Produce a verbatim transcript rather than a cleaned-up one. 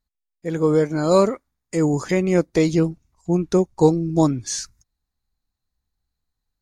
El gobernador Eugenio Tello junto con Mons.